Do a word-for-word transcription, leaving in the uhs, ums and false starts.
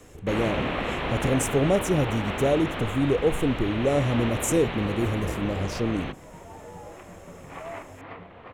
בים. הטרנספורמציה הדיגיטלית תוביל לאופן פעולה הממצה את ממדי הלחימה השונים.